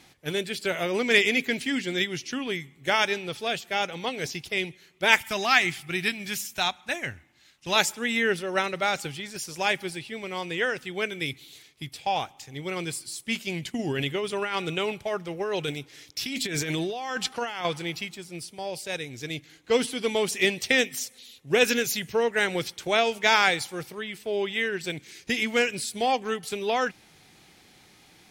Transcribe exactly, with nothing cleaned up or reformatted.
And then just to eliminate any confusion that he was truly God in the flesh, God among us, he came back to life, but he didn't just stop there. The last three years or roundabouts of Jesus' life as a human on the earth, he went and he, he taught, and he went on this speaking tour, and he goes around the known part of the world, and he teaches in large crowds, and he teaches in small settings, and he goes through the most intense residency program with twelve guys for three full years, and he, he went in small groups and large